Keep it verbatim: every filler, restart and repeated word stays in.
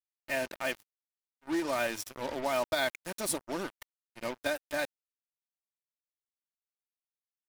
And I realized a, a while back that doesn't work. You know, that that